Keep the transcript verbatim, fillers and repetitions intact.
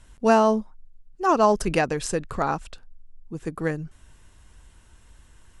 Well, not altogether, said Kraft, with a grin.